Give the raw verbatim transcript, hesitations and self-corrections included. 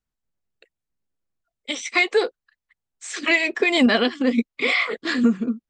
意外と、それ苦にならない。あの